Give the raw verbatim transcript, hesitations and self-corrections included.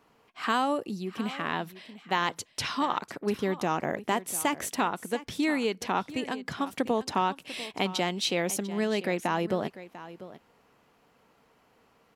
how you can have that talk with your daughter, that sex talk, the period talk, the uncomfortable talk. And Jen shares some really great valuable